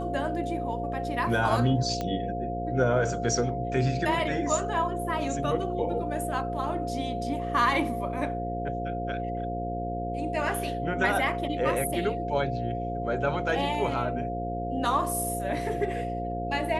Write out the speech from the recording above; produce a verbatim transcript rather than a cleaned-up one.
mudando de roupa pra tirar não, foto. Não, mentira. Não, essa pessoa não... Tem gente que Sério, não tem isso. Quando ela saiu, todo mundo começou a aplaudir de raiva. Então, assim, não mas dá, é aquele passeio. É, é que não pode, mas dá vontade é... de empurrar, né? Nossa! Mas é